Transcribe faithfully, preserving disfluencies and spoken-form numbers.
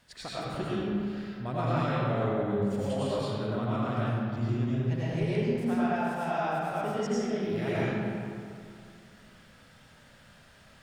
Mannerheim var jo en forsvarsspiller, der var Mannerheim. Han er heldig fra, fra, fra det tidligere. Ja.